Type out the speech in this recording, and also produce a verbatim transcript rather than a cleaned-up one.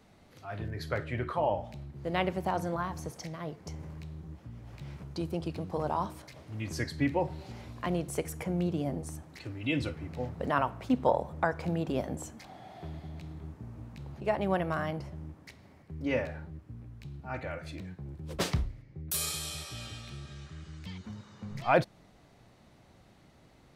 I didn't expect you to call. The night of a thousand laughs is tonight. Do you think you can pull it off? You need six people? I need six comedians. Comedians are people. But not all people are comedians. You got anyone in mind? Yeah, I got a few. I